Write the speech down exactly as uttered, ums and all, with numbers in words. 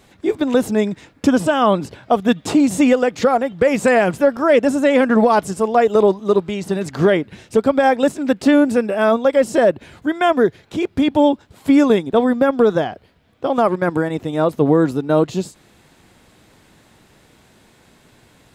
You've been listening to the sounds of the T C Electronic bass amps. They're great. This is eight hundred watts. It's a light little little beast, and it's great. So come back, listen to the tunes, and uh, like I said, remember, keep people feeling. They'll remember that. They'll not remember anything else, the words, the notes. Just